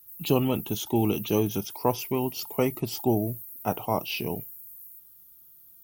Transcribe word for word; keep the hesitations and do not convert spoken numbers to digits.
John went to school at Joseph Crossfields Quaker School at Hartshill.